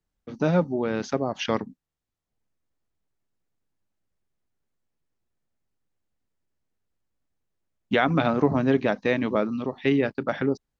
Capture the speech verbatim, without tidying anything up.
في دهب وسبعة في شرم. يا عم هنروح ونرجع تاني وبعدين نروح، هي هتبقى حلوة.